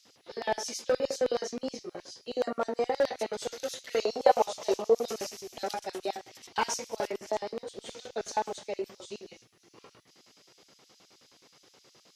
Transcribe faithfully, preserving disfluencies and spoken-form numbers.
las historias son las mismas y la manera en la que nosotros creíamos que el mundo necesitaba cambiar hace cuarenta años, nosotros pensamos que era imposible.